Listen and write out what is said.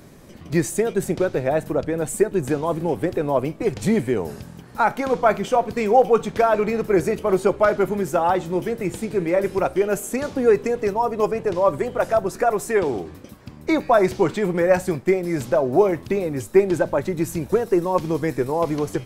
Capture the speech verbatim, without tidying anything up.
De cento e cinquenta reais por apenas cento e dezenove reais e noventa e nove centavos. Imperdível! Aqui no Parque Shopping tem o Boticário, lindo presente para o seu pai, perfume Zaha de noventa e cinco mililitros por apenas cento e oitenta e nove reais e noventa e nove centavos. Vem pra cá buscar o seu! E o pai esportivo merece um tênis da World Tennis, tênis a partir de cinquenta e nove reais e noventa e nove centavos. Você